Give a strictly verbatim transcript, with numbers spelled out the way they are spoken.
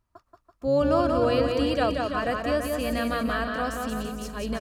Polo royalty र भारतीय सेनामा मात्र सीमित छैन।